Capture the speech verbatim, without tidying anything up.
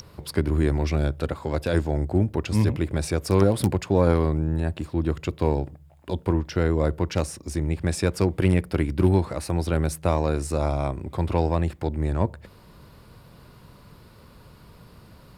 tropské druhy je možné teda chovať aj vonku počas mm-hmm. teplých mesiacov. Ja už som počul aj o nejakých ľuďoch, čo to odporúčajú aj počas zimných mesiacov pri niektorých druhoch a samozrejme stále za kontrolovaných podmienok.